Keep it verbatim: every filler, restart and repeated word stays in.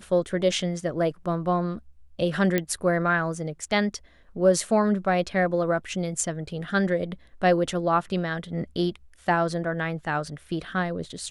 full traditions that Lake Bombom, a hundred square miles in extent, was formed by a terrible eruption in seventeen hundred, by which a lofty mountain eight thousand or nine thousand feet high was destroyed.